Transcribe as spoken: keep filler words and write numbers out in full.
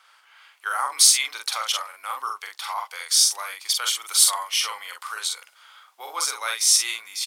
Your album seemed to touch on a number of big topics, like especially with the song Show Me a Prison. What was it like seeing these